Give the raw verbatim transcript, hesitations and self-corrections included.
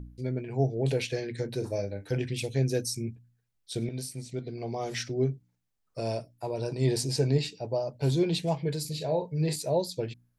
wenn man den hoch runterstellen könnte, weil dann könnte ich mich auch hinsetzen, zumindest mit einem normalen Stuhl. Äh, aber dann, nee, das ist er nicht. Aber persönlich macht mir das nicht au nichts aus, weil ich